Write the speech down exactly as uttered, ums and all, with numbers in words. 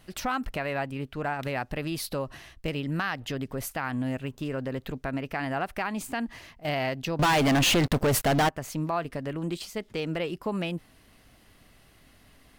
Trump, che aveva addirittura aveva previsto per il maggio di quest'anno il ritiro delle truppe americane dall'Afghanistan, eh, Joe Biden ha scelto questa data simbolica dell'undici settembre. I commenti